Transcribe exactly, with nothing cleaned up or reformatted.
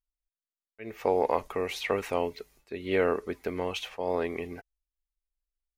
Rainfall occurs throughout the year with the most falling in